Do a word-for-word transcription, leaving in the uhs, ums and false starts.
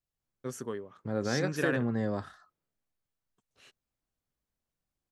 すごいわ。まだ大学生でもねえわ。